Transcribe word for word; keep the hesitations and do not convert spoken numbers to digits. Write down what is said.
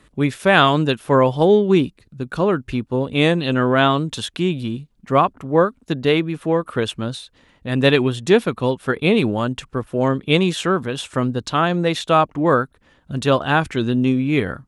We found that for a whole week, the colored people in and around Tuskegee dropped work the day before Christmas, and that it was difficult for anyone to perform any service from the time they stopped work until after the New Year.